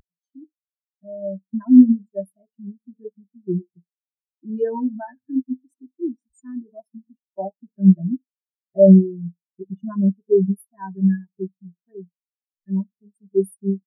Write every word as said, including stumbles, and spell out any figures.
é, final de dois mil e dezessete, início de dois mil e dezoito. E eu basicamente escuto isso, sabe? Eu gosto muito de pop também. É, ultimamente eu estou viciada na Tate McRae. Eu não sei se